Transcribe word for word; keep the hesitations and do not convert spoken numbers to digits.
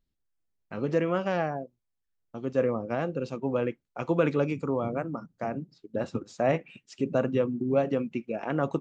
Aku cari makan. Aku cari makan, terus aku balik, aku balik lagi ke ruangan makan, sudah selesai sekitar jam dua jam tigaan aku